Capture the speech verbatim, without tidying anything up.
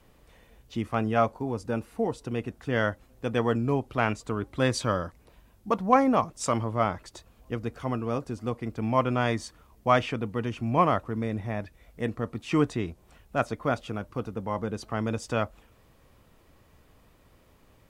Chief Anyaku was then forced to make it clear that there were no plans to replace her. But why not, some have asked? If the Commonwealth is looking to modernize, why should the British monarch remain head in perpetuity? That's a question I put to the Barbados Prime Minister.